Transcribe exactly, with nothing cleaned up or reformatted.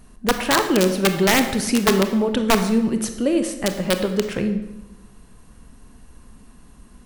The travellers were glad to see the locomotive resume its place at the head of the train.